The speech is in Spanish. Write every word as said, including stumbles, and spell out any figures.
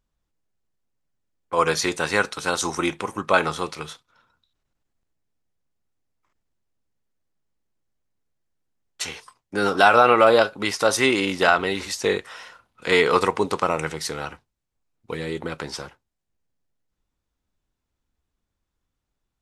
Pobrecita, ¿cierto? O sea, sufrir por culpa de nosotros. Sí. No, la verdad no lo había visto así y ya me dijiste eh, otro punto para reflexionar. Voy a irme a pensar.